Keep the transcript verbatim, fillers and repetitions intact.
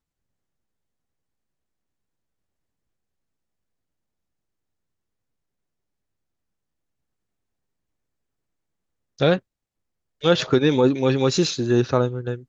Ouais, ouais, je connais, moi, moi, moi aussi, j'allais faire la même.